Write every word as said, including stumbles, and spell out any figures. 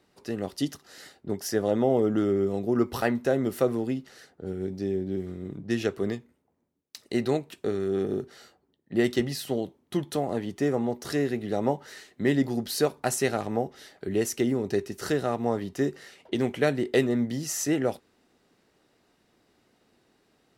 leur titre, donc c'est vraiment le, en gros le prime time favori euh, des, de, des Japonais, et donc euh, les Akabi sont tout le temps invités, vraiment très régulièrement, mais les groupes sœurs assez rarement. Les S K I ont été très rarement invités, et donc là les N M B c'est leur